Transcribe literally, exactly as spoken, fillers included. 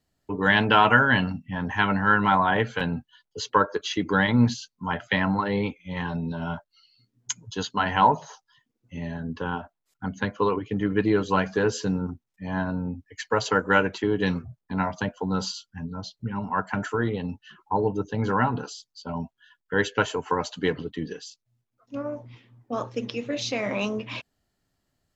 granddaughter, and, and having her in my life and the spark that she brings, my family, and uh, just my health. And uh, I'm thankful that we can do videos like this and and express our gratitude and, and our thankfulness and this, you know, our country and all of the things around us. So very special for us to be able to do this. Well, thank you for sharing.